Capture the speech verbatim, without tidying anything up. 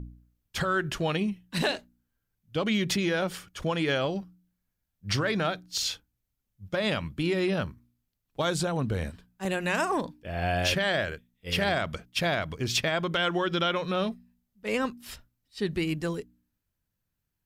Turd twenty, W T F twenty L, Dre Nuts, BAM, B A M. Why is that one banned? I don't know. Uh, Chad, yeah. Chab, Chab. Is Chab a bad word that I don't know? BAMF should be deleted.